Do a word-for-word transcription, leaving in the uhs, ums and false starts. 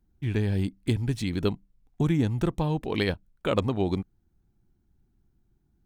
ഇടയായി എന്റെ ജീവിതം ഒരു യന്ത്രപ്പാവ പോലെയാ കടന്നുപോകുന്നത്.